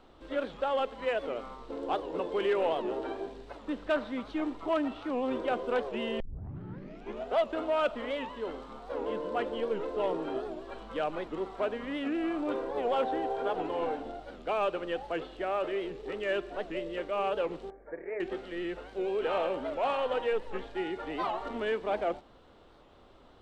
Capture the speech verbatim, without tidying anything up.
Теперь ждал ответа от Наполеона. Ты скажи, чем кончу я с Россией? Тот ему ответил из могилы сонной: я, мой друг, подвинусь и ложись со мной. Гадов нет пощады, и свинец на клинья гадом. Встретит ли их пуля, молодец и штыфли, мы врага